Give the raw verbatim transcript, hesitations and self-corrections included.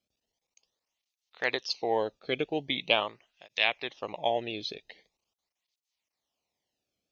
Credits for "Critical Beatdown" adapted from AllMusic.